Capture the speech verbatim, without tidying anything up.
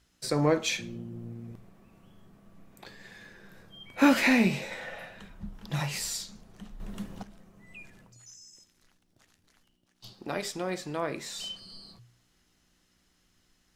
so much. Okay. Nice. Nice, nice, nice.